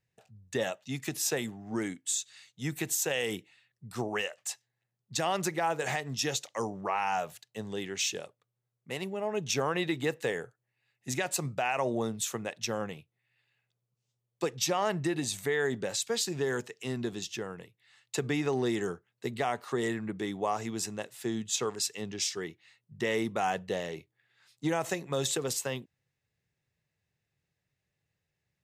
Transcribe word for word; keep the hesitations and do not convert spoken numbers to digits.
depth. You could say roots. You could say grit. John's a guy that hadn't just arrived in leadership. Man, he went on a journey to get there. He's got some battle wounds from that journey. But John did his very best, especially there at the end of his journey, to be the leader that God created him to be while he was in that food service industry day by day. You know, I think most of us think,